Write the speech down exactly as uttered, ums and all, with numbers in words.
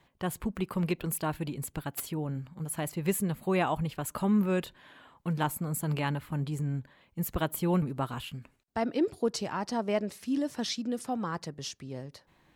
das Publikum gibt uns dafür die Inspiration. Und das heißt, wir wissen vorher auch nicht, was kommen wird und lassen uns dann gerne von diesen Inspirationen überraschen. Beim Impro-Theater werden viele verschiedene Formate bespielt.